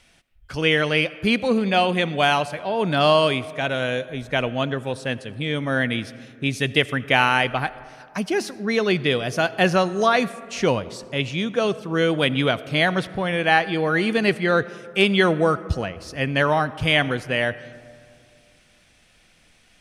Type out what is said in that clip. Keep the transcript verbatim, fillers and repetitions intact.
Clearly, people who know him well say, "Oh no, he's got a he's got a wonderful sense of humor, and he's he's a different guy." But I just really do, as a as a life choice, as you go through when you have cameras pointed at you, or even if you're in your workplace and there aren't cameras there,